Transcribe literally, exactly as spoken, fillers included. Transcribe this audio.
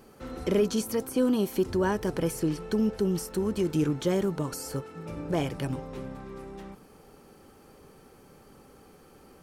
Registrazione effettuata presso il Tum Tum Studio di Ruggero Bosso, Bergamo.